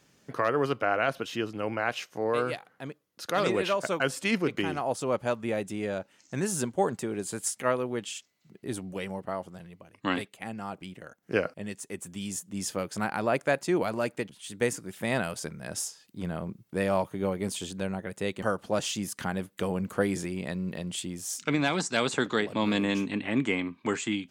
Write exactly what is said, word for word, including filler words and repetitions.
Carter was a badass, but she is no match for yeah, I mean, Scarlet I mean, Witch, also, as Steve would it be. It kind of also upheld the idea, and this is important to it, is that Scarlet Witch is way more powerful than anybody. Right. They cannot beat her. Yeah. And it's it's these these folks. And I, I like that too. I like that she's basically Thanos in this. You know, they all could go against her. They're not going to take her. Plus, she's kind of going crazy, and, and she's... I mean, that was that was her great moment in, in Endgame, where she